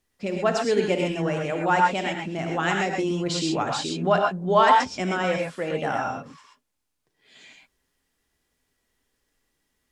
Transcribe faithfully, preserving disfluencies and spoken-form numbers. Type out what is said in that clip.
Okay, what's really getting in the way here? Why can't I commit? Why am I being wishy-washy? What, what am I afraid of?